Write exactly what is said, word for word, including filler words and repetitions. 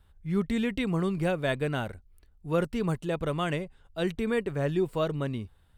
Utility म्हणून घ्या wagon R, वरती म्हटल्याप्रमाणे अल्टिमेट व्हॅल्यू फॉर मनी.